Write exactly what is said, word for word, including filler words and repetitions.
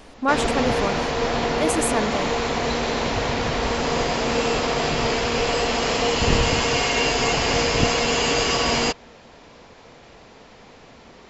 March twenty-fourth. This is Sunday.